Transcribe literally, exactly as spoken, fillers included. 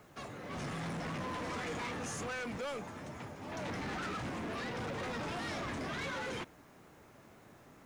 Slam dunk.